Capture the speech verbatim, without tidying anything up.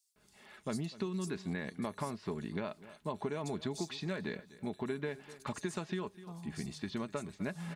まあ、民主党のですね、まあ、菅総理が、まあ、これはもう上告しないで、もうこれで確定させようというふうにしてしまったんですね。